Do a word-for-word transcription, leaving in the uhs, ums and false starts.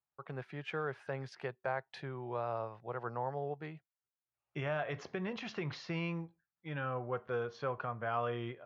work in the future if things get back to uh, whatever normal will be? Yeah, it's been interesting seeing, you know, what the Silicon Valley